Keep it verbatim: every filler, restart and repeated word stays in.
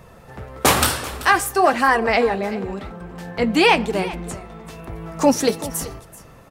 Jeg står her med ei alenemor. Er det greit? Konflikt.